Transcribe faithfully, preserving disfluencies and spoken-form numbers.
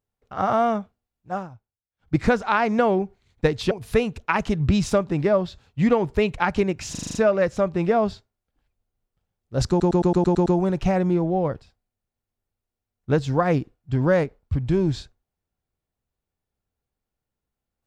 Uh, nah. Because I know that you don't think I could be something else. You don't think I can excel at something else. Let's go, go, go, go, go, go, go win Academy Awards. Let's write, direct, produce.